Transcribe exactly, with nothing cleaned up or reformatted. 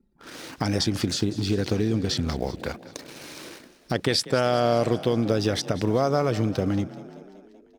alias sin fil giratori d'un que sin la Walker. Aquesta rotonda ja està aprovada, l'Ajuntament hi